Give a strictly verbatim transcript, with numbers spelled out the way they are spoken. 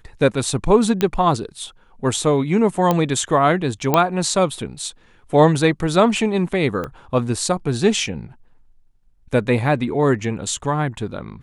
that the supposed deposits were so uniformly described as gelatinous substance forms a presumption in favor of the supposition that they had the origin ascribed to them.